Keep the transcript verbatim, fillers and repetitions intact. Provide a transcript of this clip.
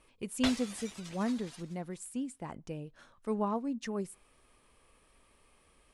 It seemed as if wonders would never cease that day, for while rejoicing